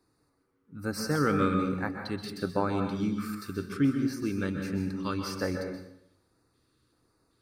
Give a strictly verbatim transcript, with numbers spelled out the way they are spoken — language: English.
The ceremony acted to bind youth to the previously mentioned high state.